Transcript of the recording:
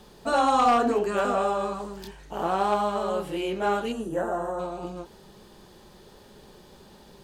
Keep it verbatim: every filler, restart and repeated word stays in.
Bonne garde, Ave Maria.